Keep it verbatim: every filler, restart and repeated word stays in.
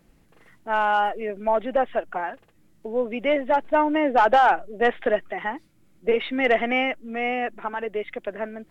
मौजूदा सरकार वो विदेश यात्राओं में ज्यादा व्यस्त रहते हैं। देश में रहने में हमारे देश के प्रधानमंत्री